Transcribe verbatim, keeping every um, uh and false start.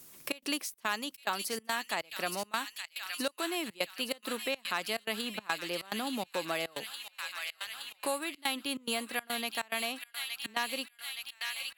કેટલીક સ્થાનિક કાઉન્સિલના કાર્યક્રમોમાં લોકોને વ્યક્તિગત રૂપે હાજર રહી ભાગ લેવાનો મોકો મળ્યો. કોવિડ નાઇન્ટીન નિયંત્રણોને કારણે નાગરિક